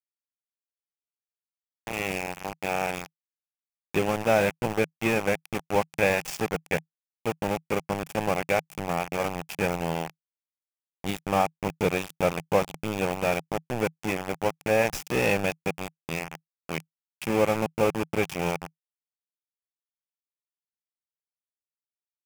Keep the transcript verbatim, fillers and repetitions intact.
E magari devo andare a convertire vecchie V H S perché poi conoscere quando siamo ragazzi, ma allora non c'erano gli smartphone per registrare le cose, quindi devo andare a convertire le V H S e metterle insieme. Poi ci vorranno ancora due o tre giorni.